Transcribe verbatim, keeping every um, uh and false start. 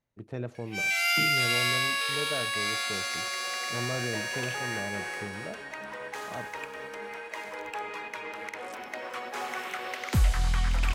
bir telefonla. Yani onların ne derdi olursa olsun. Onlar beni bir telefonla aradıklarında abi